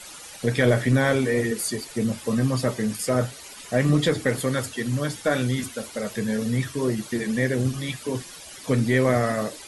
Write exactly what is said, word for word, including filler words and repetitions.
porque a la final, eh, si es que nos ponemos a pensar, hay muchas personas que no están listas para tener un hijo y tener un hijo conlleva